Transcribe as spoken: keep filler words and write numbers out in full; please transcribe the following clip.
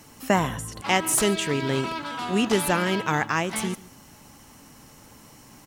fast. At CenturyLink, we design our I T